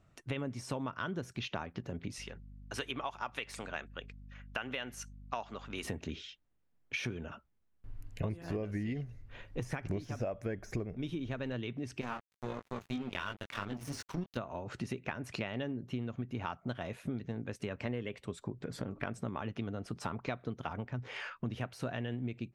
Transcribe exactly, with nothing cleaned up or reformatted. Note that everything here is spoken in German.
wenn man die Sommer anders gestaltet ein bisschen, also eben auch Abwechslung reinbringt, dann wären es auch noch wesentlich schöner. Und ja, zwar wie? Es sagt, Wo ist diese Abwechslung? Michi, ich habe ein Erlebnis gehabt vor, vor vielen Jahren, da kamen diese Scooter auf, diese ganz kleinen, die noch mit den harten Reifen, mit den, weißt du ja, keine Elektroscooter, sondern ganz normale, die man dann so zusammenklappt und tragen kann. Und ich habe so einen mir ge-